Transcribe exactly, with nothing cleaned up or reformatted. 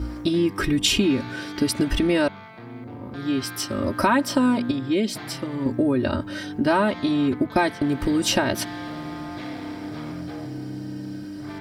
и ключи. То есть, например, есть Катя и есть Оля, да, и у Кати не получается